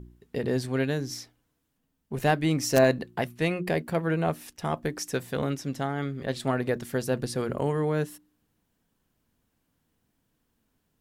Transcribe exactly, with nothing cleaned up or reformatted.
it is what it is. With that being said, I think I covered enough topics to fill in some time. I just wanted to get the first episode over with.